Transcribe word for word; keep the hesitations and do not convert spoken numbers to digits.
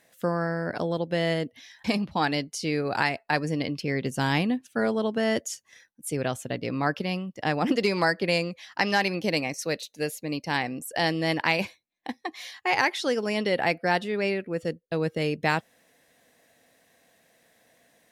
for a little bit. I wanted to, I, I was in interior design for a little bit. Let's see, what else did I do? Marketing. I wanted to do marketing. I'm not even kidding. I switched this many times. And then I, I actually landed, I graduated with a, with a bachelor's